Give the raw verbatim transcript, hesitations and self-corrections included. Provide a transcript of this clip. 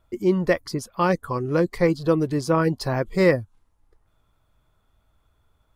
the indexes icon located on the Design tab here.